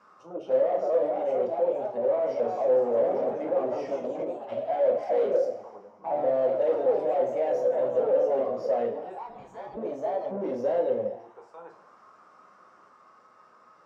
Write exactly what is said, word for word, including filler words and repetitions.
Who is that?